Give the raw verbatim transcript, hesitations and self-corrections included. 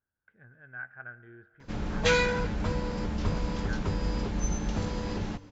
and, and that kind of news. People